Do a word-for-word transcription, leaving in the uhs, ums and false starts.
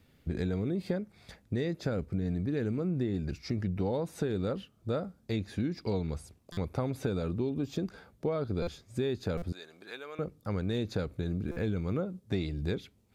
bir elemanı iken n çarpı n'nin bir elemanı değildir. Çünkü doğal sayılarda eksi üç olmaz. Ama tam sayılarda olduğu için bu arkadaş z çarpı z'nin bir elemanı ama n çarpı n'nin bir elemanı değildir.